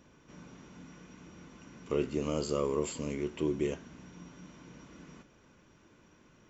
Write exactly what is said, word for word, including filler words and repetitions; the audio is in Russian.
про динозавров на ютубе